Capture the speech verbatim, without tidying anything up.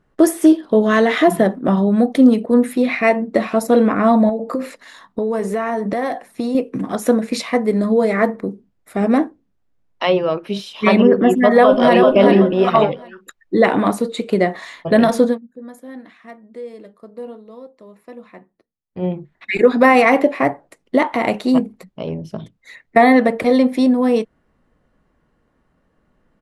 بصي، هو على حسب، ما هو ممكن يكون في حد حصل معاه موقف، هو الزعل ده في اصلا ما فيش حد ان هو يعاتبه، فاهمة؟ ايوه، مفيش يعني حد مثلا لو يفضفض او لو يتكلم بيها اه يعني. لا، ما اقصدش كده. اللي انا اقصده ممكن مثلا حد لا قدر الله توفى له حد، امم. هيروح بقى يعاتب حد؟ لا اكيد. ايوه صح. فانا اللي بتكلم فيه ان هو